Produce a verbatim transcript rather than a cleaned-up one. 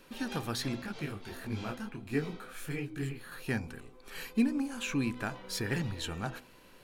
για τα βασιλικά πυροτεχνήματα του Georg Friedrich Händel. Είναι μια σουίτα σε ρε μείζωνα